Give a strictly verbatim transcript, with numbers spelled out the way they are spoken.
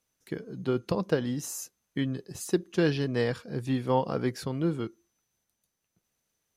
de Tantalis, une septuagénaire vivant avec son neveu.